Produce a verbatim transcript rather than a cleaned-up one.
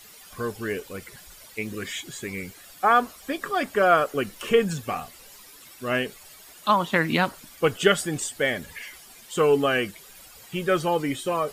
appropriate, like, English singing. Um, think like, uh, like Kids Bop, right? Oh, sure, yep. But just in Spanish. So, like, he does all these songs.